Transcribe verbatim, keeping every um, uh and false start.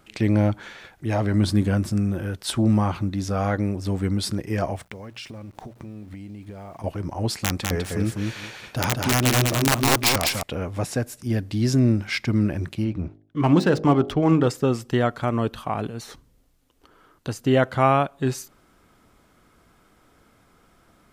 Flüchtlinge, ja, wir müssen die Grenzen äh, zumachen, die sagen, so, wir müssen eher auf Deutschland gucken, weniger auch im Ausland helfen. Da habt ihr eine ganz andere Botschaft. Äh, was setzt ihr diesen Stimmen entgegen? Man muss erst mal betonen, dass das D R K neutral ist. Das D R K ist